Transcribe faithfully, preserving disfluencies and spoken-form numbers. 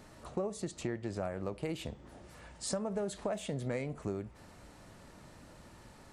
closest to your desired location. Some of those questions may include,